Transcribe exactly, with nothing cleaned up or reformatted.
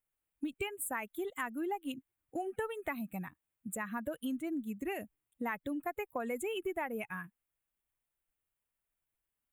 ᱢᱤᱫᱴᱮᱱ ᱥᱟᱭᱠᱮᱞ ᱟᱹᱜᱩᱭ ᱞᱟᱹᱜᱤᱫ ᱩᱢᱴᱟᱹᱣᱤᱧ ᱛᱟᱦᱮᱸ ᱠᱟᱱᱟ ᱡᱟᱦᱟᱸ ᱫᱚ ᱤᱧᱨᱮᱱ ᱜᱤᱫᱽᱨᱟᱹ ᱞᱟᱹᱴᱩᱢ ᱠᱟᱛᱮ ᱠᱚᱞᱮᱡᱽᱮ ᱤᱫᱤ ᱫᱟᱲᱮᱭᱟᱜᱼᱟ ᱾